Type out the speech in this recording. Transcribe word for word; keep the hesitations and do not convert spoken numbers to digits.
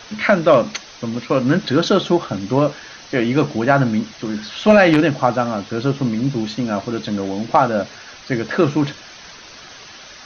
看到怎么说，能折射出很多就一个国家的民，就是说来有点夸张啊，折射出民族性啊或者整个文化的这个特殊。